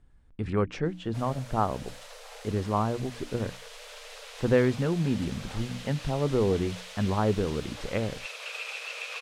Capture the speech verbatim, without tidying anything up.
If your church is not infallible, it is liable to err, for there is no medium between infallibility and liability to err.